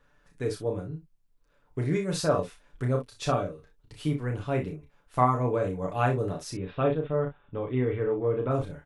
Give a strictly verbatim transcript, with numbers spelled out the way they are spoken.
This woman, will you yourself bring up the child, to keep her in hiding, far away, where eye will not see a sight of her, nor ear hear a word about her?